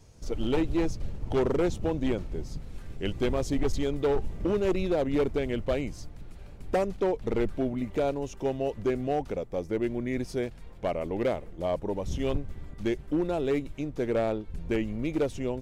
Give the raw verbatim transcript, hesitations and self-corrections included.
leyes correspondientes. El tema sigue siendo una herida abierta en el país. Tanto republicanos como demócratas deben unirse para lograr la aprobación de una ley integral de inmigración